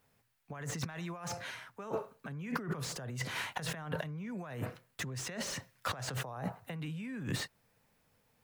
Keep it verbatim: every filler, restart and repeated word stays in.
Why does this matter, you ask? Well, a new group of studies has found a new way to assess, classify, and use